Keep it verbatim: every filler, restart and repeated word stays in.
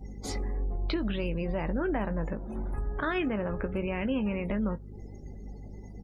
To gravies ആയിരുന്നു ഉണ്ടായിരുന്നത്. ആദ്യം തന്നെ നമുക്ക് ബിരിയാണി എങ്ങനെയുണ്ടെന്ന് നോക്കാം.